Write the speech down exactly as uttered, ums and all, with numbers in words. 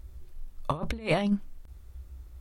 oplæring